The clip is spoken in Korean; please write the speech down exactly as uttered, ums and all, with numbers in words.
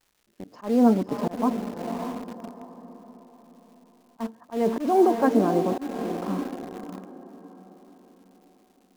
잔인한 것도 잘 봐? 아, 아니야, 그 정도까지는 아니거든. 아.